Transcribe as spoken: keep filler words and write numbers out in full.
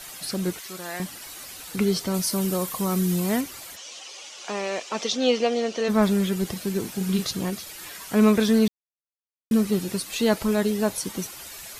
osoby, które gdzieś tam są dookoła mnie. A też nie jest dla mnie na tyle ważne, żeby to wtedy upubliczniać. Ale mam wrażenie, że no wiecie, to sprzyja polaryzacji. To jest